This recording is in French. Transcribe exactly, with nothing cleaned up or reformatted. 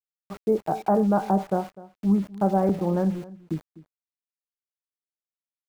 à Alma-Ata, où il travaille dans l'industrie.